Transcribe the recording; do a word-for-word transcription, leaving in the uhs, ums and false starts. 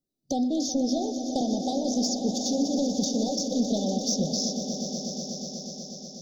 També s'usa per a matar les inscripcions gravitacionals entre galàxies.